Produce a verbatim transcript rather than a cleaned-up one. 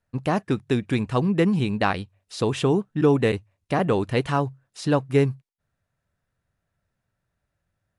cá cược từ truyền thống đến hiện đại, xổ số, lô đề, cá độ thể thao, slot game.